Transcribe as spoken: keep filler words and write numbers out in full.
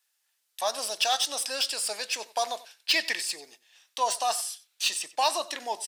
Това не означава, че на следващия съвет ще отпаднат четири силни. Тоест аз ще си паза трима от